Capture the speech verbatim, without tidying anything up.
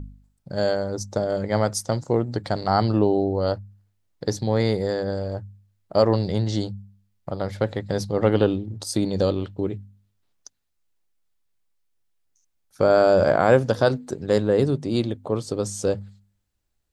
آه، است- جامعة ستانفورد كان عامله آه، اسمه ايه آه، ارون انجي، ولا مش فاكر كان اسمه الراجل الصيني ده ولا الكوري. فعارف دخلت ل- لقيته تقيل الكورس، بس